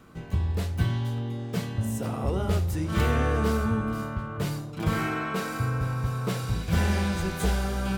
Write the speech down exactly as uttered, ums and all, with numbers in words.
It's all up to you.